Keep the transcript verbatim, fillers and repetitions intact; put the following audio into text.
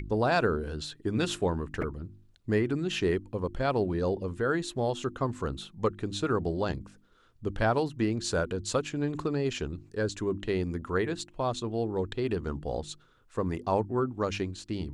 The latter is, in this form of turbine, made in the shape of a paddle wheel of very small circumference but considerable length, the paddles being set at such an inclination as to obtain the greatest possible rotative impulse from the outward rushing steam.